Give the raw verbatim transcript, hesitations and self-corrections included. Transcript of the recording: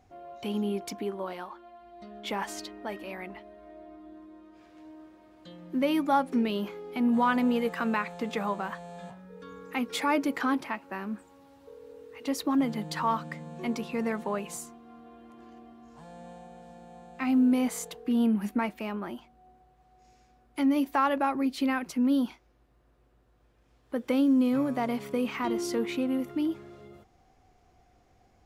They needed to be loyal, just like Aaron. They loved me and wanted me to come back to Jehovah. I tried to contact them. I just wanted to talk and to hear their voice. I missed being with my family. And they thought about reaching out to me. But they knew that if they had associated with me,